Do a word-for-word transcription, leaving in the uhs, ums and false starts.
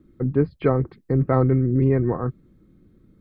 Disjunct and found in Myanmar.